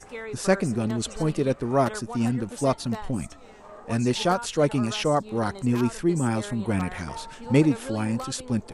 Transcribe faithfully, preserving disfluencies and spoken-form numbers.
The second gun was pointed at the rocks at the end of Flotsam Point, and the shot striking a sharp rock nearly three miles from Granite House made it fly into splinters.